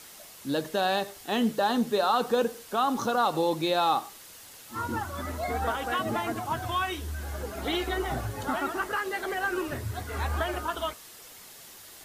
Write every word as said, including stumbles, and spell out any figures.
लगता है and time पे आकर काम खराब हो गया।